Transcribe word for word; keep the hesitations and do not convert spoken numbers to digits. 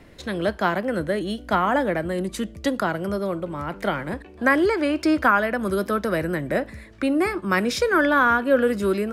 കഷ്ണങ്ങൾ കറങ്ങുന്നത് ഈ കാള കിടന്ന് ഇതിന് ചുറ്റും കറങ്ങുന്നത് കൊണ്ട് മാത്രമാണ്. നല്ല വെയിറ്റ് ഈ കാളയുടെ മുതുകത്തോട്ട് വരുന്നുണ്ട്. പിന്നെ മനുഷ്യനുള്ള ആകെയുള്ളൊരു ജോലി